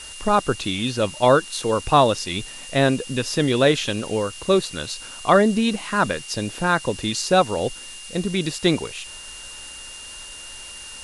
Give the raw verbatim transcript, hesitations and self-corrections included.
Properties of arts or policy, and dissimulation or closeness, are indeed habits and faculties several, and to be distinguished.